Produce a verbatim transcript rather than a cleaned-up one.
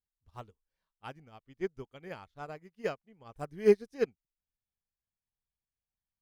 ভালো। আজ নাপিতের দোকানে আসার আগে কি আপনি মাথা ধুয়ে এসেছেন?